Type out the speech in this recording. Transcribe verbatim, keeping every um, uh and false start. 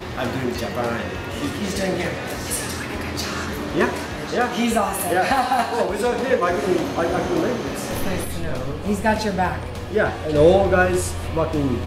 I'm doing Japan. He's doing good. He's doing a good job. Yeah, yeah. He's awesome. Yeah. Well, without him, I couldn't, I, I couldn't make this. It's nice to know. He's got your back. Yeah, and all guys fucking